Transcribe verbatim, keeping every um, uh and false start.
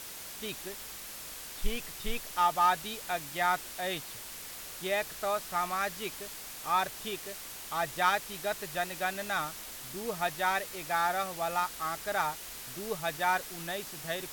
तिक, ठीक ठीक आबादी अज्ञात अछि, किएक तऽ सामाजिक, आर्थिक आ जातिगत जनगणना दू हजार एगारह वला आँकड़ा दू हजार उन्नैस धरि